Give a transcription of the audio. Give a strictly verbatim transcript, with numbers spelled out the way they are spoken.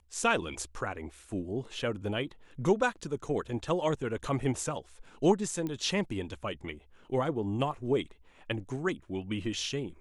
"Silence, prating fool," shouted the knight. "Go back to the court and tell Arthur to come himself, or to send a champion to fight me, or I will not wait, and great will be his shame."